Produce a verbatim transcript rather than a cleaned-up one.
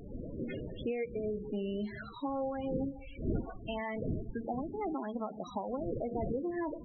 Here is the hallway, and the only thing I don't like about the hallway is I didn't have